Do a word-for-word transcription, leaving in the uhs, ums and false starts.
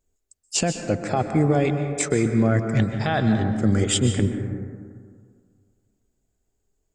Check the copyright, trademark, and patent information contained